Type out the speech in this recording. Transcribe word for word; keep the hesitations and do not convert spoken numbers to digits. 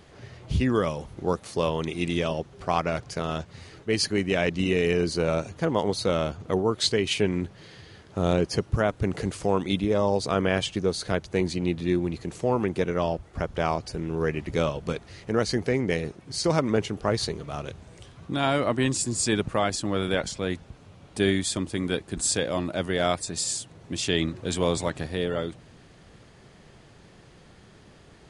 hero workflow and E D L product. Uh, basically, the idea is uh, kind of almost a, a workstation uh, to prep and conform E D Ls, I M A S H, do those types of things you need to do when you conform and get it all prepped out and ready to go. But interesting thing, they still haven't mentioned pricing about it. No, I'd be interested to see the price and whether they actually do something that could sit on every artist's machine as well as like a hero